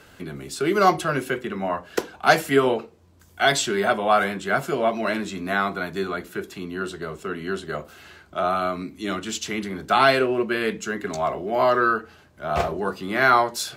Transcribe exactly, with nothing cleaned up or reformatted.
to me. So even though I'm turning fifty tomorrow, I feel, actually I have a lot of energy. I feel a lot more energy now than I did like fifteen years ago, thirty years ago. Um, you know, just changing the diet a little bit, drinking a lot of water, uh, working out,